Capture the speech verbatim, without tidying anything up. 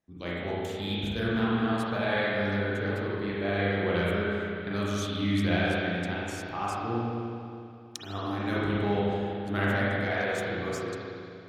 like, will keep their Mountain House bag or their Trailtopia bag or whatever, and they'll just use that as many times as possible. Um, I know people as a matter of fact, the guy that I spent most of the